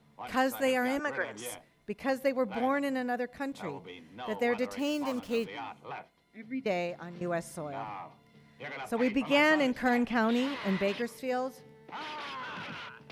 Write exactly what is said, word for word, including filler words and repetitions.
because they are immigrants, because they were born in another country, that they're detained in cages every day on U S soil. So we began in Kern County and Bakersfield.